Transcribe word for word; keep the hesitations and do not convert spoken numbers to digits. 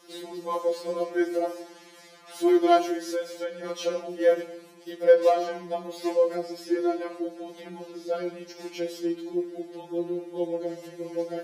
Apostolom Petra, svoju braću i sestre i očar u vjeri i predlažem da posle ovoga zasjedanja uputimo za zajedničku čestitku u pogodu ovoga njegovoga